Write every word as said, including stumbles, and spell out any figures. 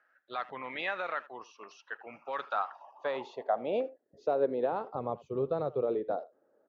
L'economia de recursos que comporta fer eixe camí s'ha de mirar amb absoluta naturalitat.